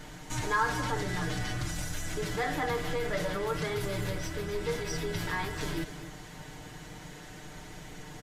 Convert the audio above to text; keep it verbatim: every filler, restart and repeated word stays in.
Announce Tamil Nadu is well connected by the roads and railways to major districts and cities.